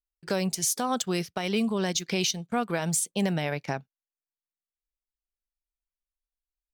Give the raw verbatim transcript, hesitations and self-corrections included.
We're going to start with bilingual education programs in America.